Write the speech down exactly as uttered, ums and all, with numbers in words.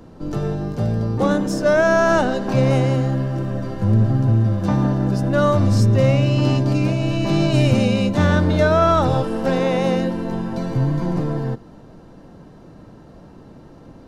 Once again, there's no mistaking, I'm your friend.